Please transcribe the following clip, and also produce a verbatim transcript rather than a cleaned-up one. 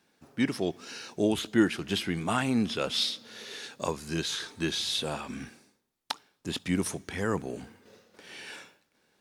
Beautiful old spiritual, just reminds us of this this um, this beautiful parable.